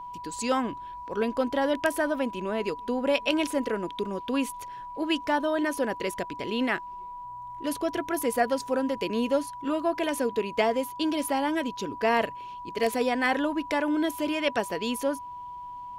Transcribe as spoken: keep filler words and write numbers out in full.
institución, por lo encontrado el pasado veintinueve de octubre en el centro nocturno Twist, ubicado en la zona tres capitalina. Los cuatro procesados fueron detenidos luego que las autoridades ingresaran a dicho lugar y tras allanarlo ubicaron una serie de pasadizos